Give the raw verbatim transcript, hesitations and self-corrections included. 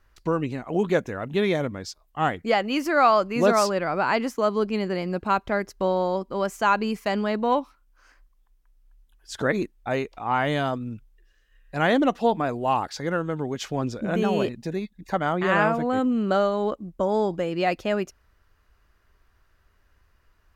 Birmingham. We'll get there. I'm getting ahead of myself. All right. Yeah, these are all these Let's, are all later on. But I just love looking at the name. The Pop-Tarts Bowl, the Wasabi Fenway Bowl. It's great. I I um, and I am gonna pull up my locks. I gotta remember which ones. Uh, no wait, did they come out yet? Alamo they... Bowl, baby. I can't wait. To...